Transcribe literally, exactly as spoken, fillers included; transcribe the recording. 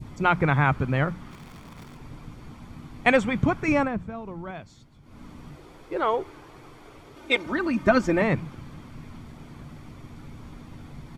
It's not going to happen there. And as we put the N F L to rest, you know, it really doesn't end.